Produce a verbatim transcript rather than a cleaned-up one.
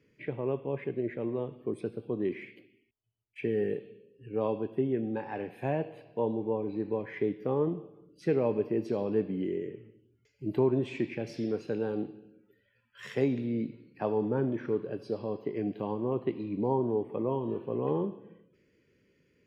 که حالا باشد انشالله فرصت خودش که رابطه معرفت با مبارزه با شیطان چه رابطه جالبیه. اینطور نیست که کسی مثلا خیلی توانمند شد از جهات امتحانات ایمان و فلان و فلان